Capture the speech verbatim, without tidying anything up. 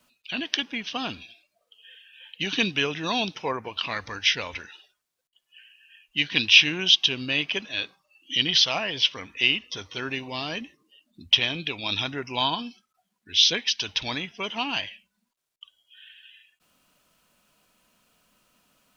and it could be fun. You can build your own portable cardboard shelter. You can choose to make it at any size from eight to thirty wide, ten to one hundred long, or six to twenty foot high.